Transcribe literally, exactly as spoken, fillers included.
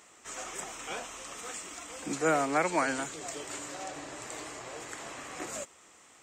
Да, нормально.